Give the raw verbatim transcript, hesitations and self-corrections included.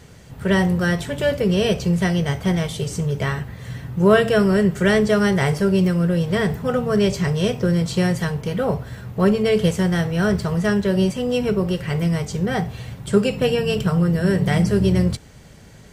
불안과 초조 등의 증상이 나타날 수 있습니다. 무월경은 불안정한 난소 기능으로 인한 호르몬의 장애 또는 지연 상태로 원인을 개선하면 정상적인 생리 회복이 가능하지만 조기 폐경의 경우는 난소 기능